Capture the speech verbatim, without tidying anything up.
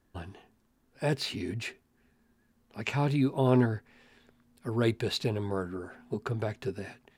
That's huge. Like, how do you honor a rapist and a murderer? We'll come back to that.